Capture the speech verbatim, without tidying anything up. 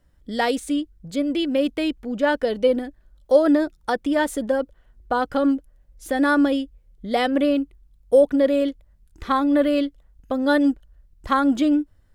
लाइसी, जिं'दी मेईतेई पूजा करदे न, ओह् न अतिया सिदब, पाखंब, सनामही, लैमरेन, ओकनरेल, थांगनरेल, पंगन्ब, थांगजिंग